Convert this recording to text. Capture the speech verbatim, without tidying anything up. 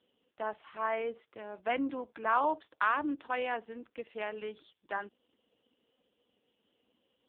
Das heißt, wenn du glaubst, Abenteuer sind gefährlich, dann